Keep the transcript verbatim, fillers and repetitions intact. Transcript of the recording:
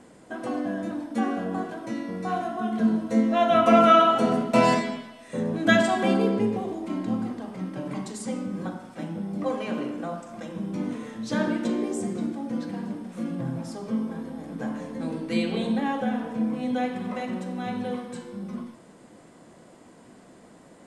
Já me utilizei de todas as cartas, no final não sobrou nada, não deu em nada. And I come back to my note.